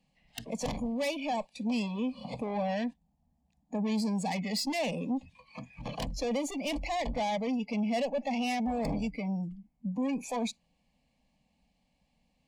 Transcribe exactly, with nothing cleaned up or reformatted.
It's a great help to me for the reasons I just named. So it is an impact driver. You can hit it with a hammer, or you can brute force